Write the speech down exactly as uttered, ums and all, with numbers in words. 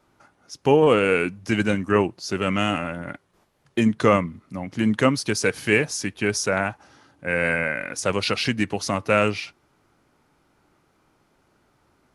C'est pas euh, dividend growth, c'est vraiment euh, income. Donc, l'income, ce que ça fait, c'est que ça, euh, ça va chercher des pourcentages